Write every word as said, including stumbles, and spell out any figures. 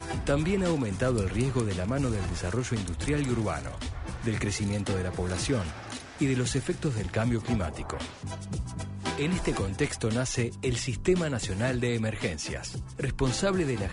También ha aumentado el riesgo de la mano del desarrollo industrial y urbano, del crecimiento de la población y de los efectos del cambio climático. En este contexto nace el Sistema Nacional de Emergencias, responsable de la